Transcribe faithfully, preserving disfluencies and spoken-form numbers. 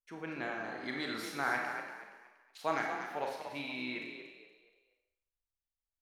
شوف إنه يميل للصناعة، صنع فرص كثير